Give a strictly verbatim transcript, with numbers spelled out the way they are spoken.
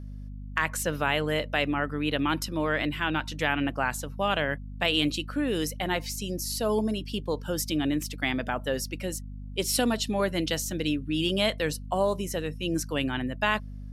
Acts of Violet by Margarita Montemor, and How Not to Drown in a Glass of Water by Angie Cruz. And I've seen so many people posting on Instagram about those because it's so much more than just somebody reading it. There's all these other things going on in the back.